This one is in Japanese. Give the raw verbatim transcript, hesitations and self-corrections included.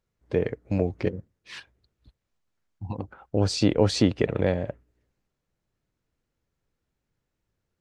って思うけど。惜しい、惜しいけどね。